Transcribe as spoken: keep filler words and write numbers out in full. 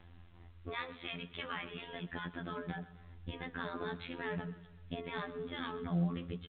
ഞാൻ ശരിക്ക് വരിയിൽ നിൽക്കാത്തതുകൊണ്ട് ഇന്ന് കാമാക്ഷി മാഡം എന്നെ അഞ്ച് റൗണ്ട് ഓടിപ്പിച്ചു.